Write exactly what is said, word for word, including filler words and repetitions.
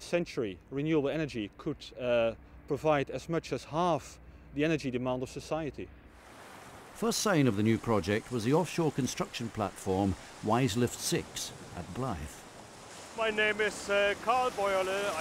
century, renewable energy could uh, provide as much as half the energy demand of society. First sign of the new project was the offshore construction platform Wiselift six at Blyth. My name is uh, Carl Boyerle.